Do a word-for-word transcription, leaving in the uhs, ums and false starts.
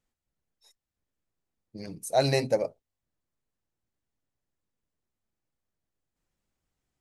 مم. اسألني انت بقى.